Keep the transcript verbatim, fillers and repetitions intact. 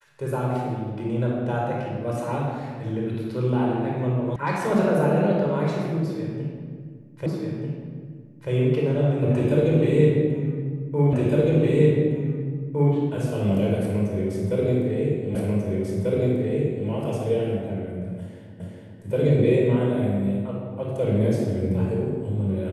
تزعل في الجنينة بتاعتك الواسعة اللي بتطل على أجمل مناظر، عكس ما تبقى زعلان وأنت معكش فلوس، فاهمني؟ فاهمني؟ فيمكن أنا من بتترجم لإيه؟ قول. بتترجم لإيه؟ قول. اسف على متعبك في النقطه دي، بس تترجم بايه في النقطه دي بس تترجم بايه المقاطعه سريعه جدا. تترجم بايه معنى ان أك- اكتر الناس اللي بينتحروا هم اللي